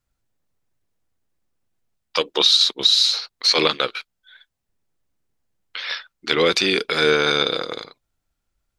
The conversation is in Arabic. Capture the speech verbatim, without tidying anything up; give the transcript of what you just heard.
طب بص بص صلى على النبي. دلوقتي آه